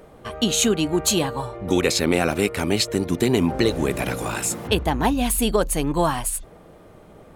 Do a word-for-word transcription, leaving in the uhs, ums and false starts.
Isuri gutxiago. Gure seme-alabek amesten duten enpleguetara goaz. Eta maila zigotzen goaz.